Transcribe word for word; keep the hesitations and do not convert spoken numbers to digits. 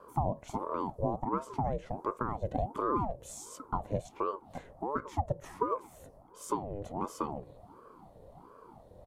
Fortunately, while the restoration provided a glimpse of history, much of the truth seemed missing.